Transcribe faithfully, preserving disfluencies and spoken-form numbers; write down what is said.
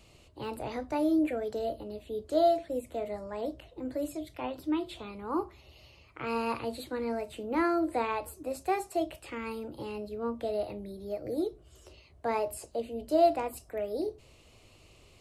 And I hope that you enjoyed it. And if you did, please give it a like and please subscribe to my channel. Uh, I just want to let you know that this does take time and you won't get it immediately. But if you did, that's great.